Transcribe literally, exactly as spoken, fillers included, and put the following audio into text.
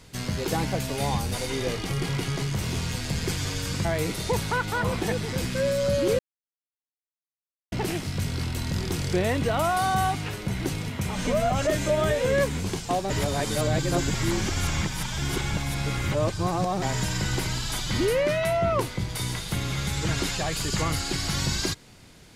Yeah, don't touch the lawn. That'll be the... All right. Bend up. Keep it on in, boys. Hold on. Go back, go back, get up with you. Oh, come on, hold on. Woo! We're gonna have to shake this one.